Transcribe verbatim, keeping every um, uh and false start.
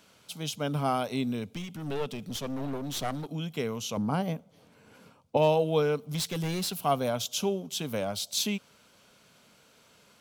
Hvis man har en bibel med, og det er den sådan nogenlunde samme udgave som mig. Og øh, vi skal læse fra vers to til vers ti.